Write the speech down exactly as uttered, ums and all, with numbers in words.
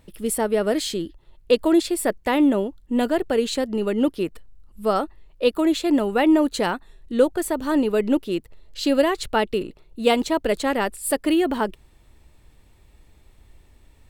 एकविसाव्या वर्षी एकोणीसशे सत्त्याण्णऊ नगरपरिषद निवडणुकीत व एकोणीसशे नवव्याण्णऊच्या लोकसभा निवडणुकीत शिवराज पाटील यांच्या प्रचारात सक्रिय भाग